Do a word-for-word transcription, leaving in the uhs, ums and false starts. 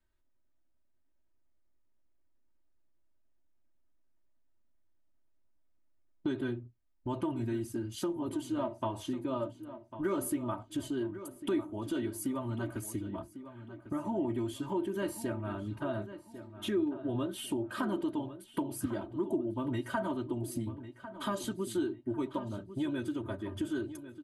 对对，我懂你的意思。生活就是要保持一个热心嘛，就是对活着有希望的那颗心嘛。然后我有时候就在想啊，你看，就我们所看到的东东西啊，如果我们没看到的东西，它是不是不会动的？你有没有这种感觉？就是